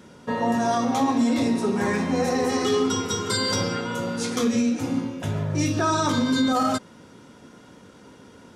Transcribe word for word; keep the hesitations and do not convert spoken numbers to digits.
粉を見つめ作りいたんだ